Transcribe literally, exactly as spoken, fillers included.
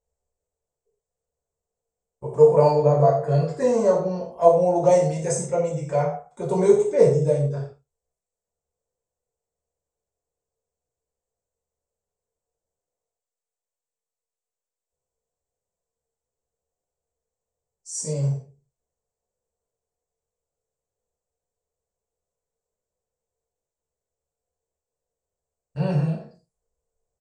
Vou procurar um lugar bacana. Tem algum, algum lugar em mente assim para me indicar? Porque eu tô meio que perdido ainda. Sim. Uhum.